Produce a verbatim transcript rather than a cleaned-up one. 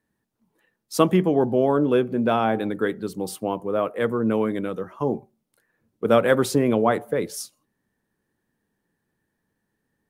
Some people were born, lived, and died in the Great Dismal Swamp without ever knowing another home, without ever seeing a white face.